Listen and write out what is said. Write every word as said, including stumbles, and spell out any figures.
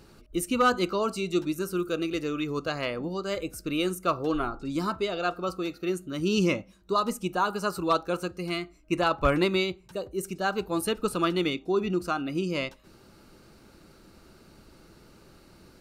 इसके बाद एक और चीज़ जो बिजनेस शुरू करने के लिए जरूरी होता है वो होता है एक्सपीरियंस का होना। तो यहाँ पे अगर आपके पास कोई एक्सपीरियंस नहीं है तो आप इस किताब के साथ शुरुआत कर सकते हैं। किताब पढ़ने में, इस किताब के कॉन्सेप्ट को समझने में कोई भी नुकसान नहीं है।